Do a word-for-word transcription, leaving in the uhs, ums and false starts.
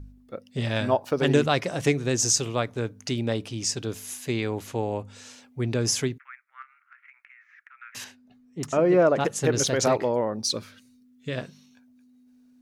but yeah, not for the. And like I think there's a sort of like the demakey sort of feel for Windows three point one. I think is kind of. It's, oh yeah, like Hypnospace Outlaw and stuff. Yeah.